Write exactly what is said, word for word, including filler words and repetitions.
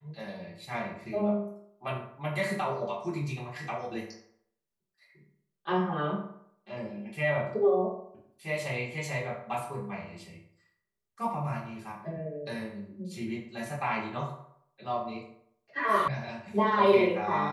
เออใช่คือแบบเออมันมันก็คือเตาอบอะพูดจริงๆมันคือเตาอบเลยอ่าฮะเออแค่แบบเนอะแค่ใช้แค่ใช้แบบบัสเวิร์ดใหม่เฉยๆก็ประมาณนี้ครับเอเอออชีวิตไลฟ์สไตล์ดีเนาะรอบนี้ ค่ะ ได้โอเคครัเลยค่ะบ